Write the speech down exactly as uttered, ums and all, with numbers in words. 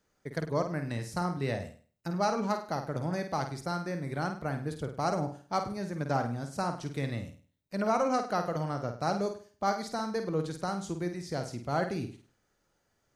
फिकर गवर्नमेंट ने सांभ लिया है। अनवारुल हक काकड़ होने पाकिस्तान के निगरान प्राइम मिनिस्टर पारों अपनी जिम्मेदारियां सांभ चुके ने। अनवारुल हक काकड़ होना का ताल्लुक पाकिस्तान के बलोचिस्तान सूबे की सियासी पार्टी